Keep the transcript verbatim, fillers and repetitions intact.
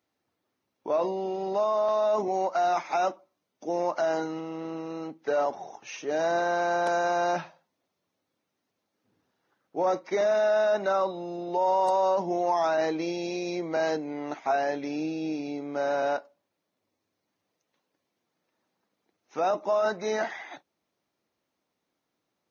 والله أحق أن تخشاه وكان الله عليما حليما فقد